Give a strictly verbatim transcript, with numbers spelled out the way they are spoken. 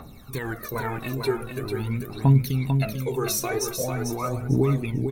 Their clown entered the ring, honking an oversized horn while waving.